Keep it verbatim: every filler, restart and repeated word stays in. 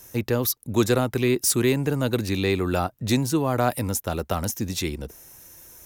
Light house ഗുജറാത്തിലെ സുരേന്ദ്രനഗർ ജില്ലയിലുള്ള ജിൻത്സുവാഡ എന്ന സ്ഥലത്താണ് സ്ഥിതി ചെയ്യുന്നത്.